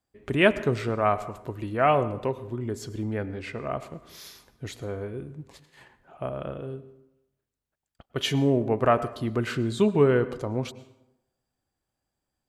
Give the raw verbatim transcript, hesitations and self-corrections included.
предков жирафов повлияло на то, как выглядят современные жирафы. Потому что э, почему у бобра такие большие зубы? Потому что